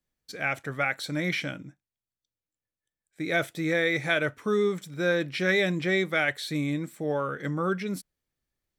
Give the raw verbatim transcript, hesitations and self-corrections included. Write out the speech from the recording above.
after vaccination. The F D A had approved the J and J vaccine for emergency